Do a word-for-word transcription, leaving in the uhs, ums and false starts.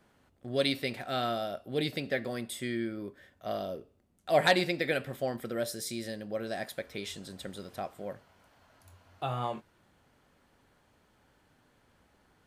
What do you think? Uh, what do you think they're going to, uh, or how do you think they're going to perform for the rest of the season? And what are the expectations in terms of the top four? Um.